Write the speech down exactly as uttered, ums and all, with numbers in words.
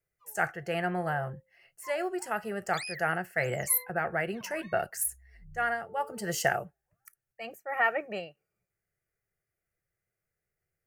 It's Doctor Dana Malone. Today we'll be talking with Doctor Donna Freitas about writing trade books. Donna, welcome to the show. Thanks for having me.